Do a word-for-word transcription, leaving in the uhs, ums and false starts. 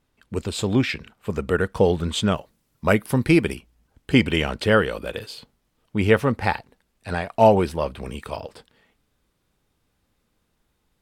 with a solution for the bitter cold and snow. Mike from Peabody, Peabody, Ontario, that is. We hear from Pat, and I always loved when he called.